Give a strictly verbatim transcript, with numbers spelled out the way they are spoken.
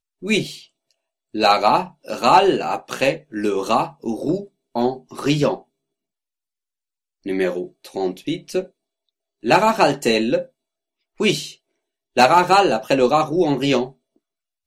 Oui, Lara râle après le rat roux en riant. Numéro trente-huit. Lara râle-t-elle? Oui, Lara râle après le rat roux en riant.